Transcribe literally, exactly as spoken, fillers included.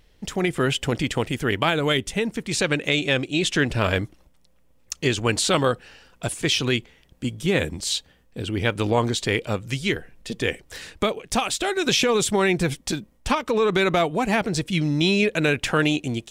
twenty-first, twenty twenty-three. By the way, ten fifty-seven a.m. Eastern Time is when summer officially begins, as we have the longest day of the year today. But ta- started the show this morning to, to talk a little bit about what happens if you need an attorney and you